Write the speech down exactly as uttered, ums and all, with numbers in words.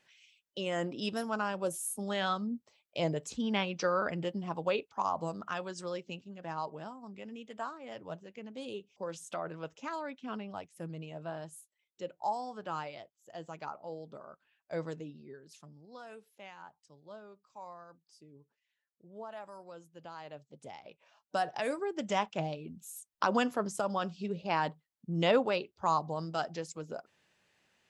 And even when I was slim and a teenager and didn't have a weight problem, I was really thinking about, well, I'm going to need a diet. What's it going to be? Of course, started with calorie counting, like so many of us, did all the diets as I got older over the years, from low fat to low carb to whatever was the diet of the day. But over the decades, I went from someone who had no weight problem, but just was a